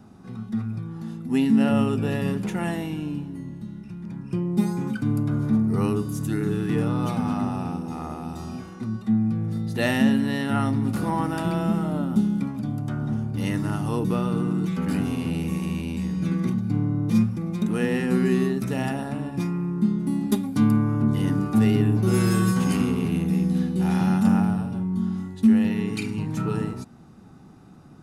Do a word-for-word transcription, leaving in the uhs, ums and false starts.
We know the train rolls through your heart, standing on the corner in a hobo's dream. Where is that in fate of Virginia? Ah, strange place.